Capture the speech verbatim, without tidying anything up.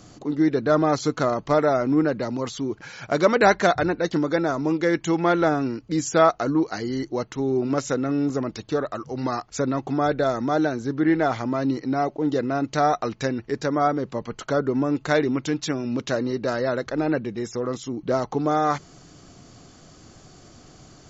Ƙungiyoyi da dama suka fara nuna damuwarsu. A game da haka a nan ɗakin magana mun gaito Malam Isa Alu Aye wato masanin zamantakewar al'umma sannan kuma da Malam Zibirina Hamani na ƙungiyar nan ta Alten ita ma mai fafatuka domin kare mutuncin mutane da yara ƙanana da dai sauransu da kuma